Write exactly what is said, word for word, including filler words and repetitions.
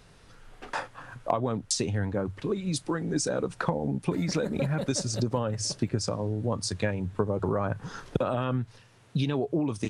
I won't sit here and go, please bring this out of Kong, please let me have this as a device, because I'll once again provoke a riot. But um, you know what, all of the